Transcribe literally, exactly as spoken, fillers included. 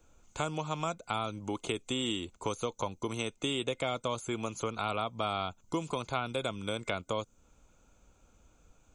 ท่านมูฮัมหมัดอัลบุเคตีโฆษกของกลุ่มเฮติได้กล่าวต่อสื่อมวลชนอาหรับว่ากลุ่มของท่านได้ดำเนินการต่อ